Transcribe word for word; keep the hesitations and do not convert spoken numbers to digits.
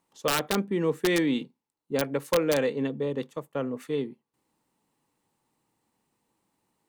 So a tampi no fewi yarde follere ina ɓeyda coftal no fewi.